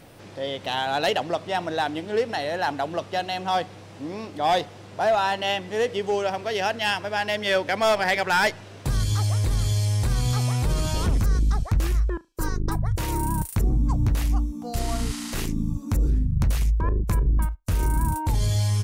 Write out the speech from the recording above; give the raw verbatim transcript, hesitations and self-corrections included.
Thì cả là lấy động lực nha, mình làm những cái clip này để làm động lực cho anh em thôi. Ừ, rồi bye bye anh em, cái clip chỉ vui thôi, không có gì hết nha. Bye bye anh em nhiều, cảm ơn và hẹn gặp lại.